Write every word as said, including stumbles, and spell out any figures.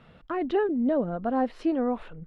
I don't know her, but I've seen her often.